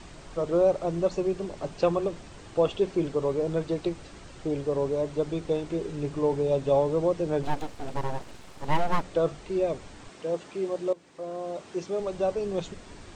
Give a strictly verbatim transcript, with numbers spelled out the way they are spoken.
कर रहे हो यार, अंदर से भी तुम अच्छा मतलब पॉजिटिव फील करोगे, एनर्जेटिक फील करोगे यार, जब भी कहीं पे निकलोगे या जाओगे बहुत एनर्जेटिक फील करोगे। टर्फ की यार, टर्फ की मतलब अ, इसमें मत ज़्यादा इन्वेस्टमेंट